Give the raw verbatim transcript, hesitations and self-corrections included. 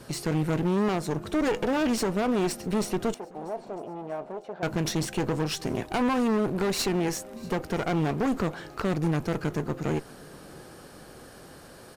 Historii Warmii i Mazur, który realizowany jest w Instytucie Północnym imienia Wojciecha Kętrzyńskiego w Olsztynie. A moim gościem jest dr Anna Bójko, koordynatorka tego projektu.